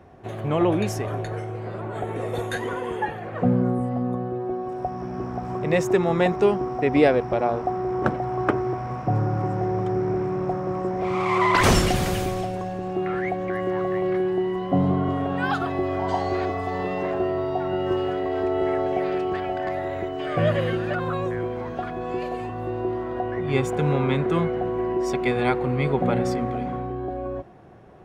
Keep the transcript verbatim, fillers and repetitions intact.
No lo hice. En este momento debí haber parado. Y este momento se quedará conmigo para siempre.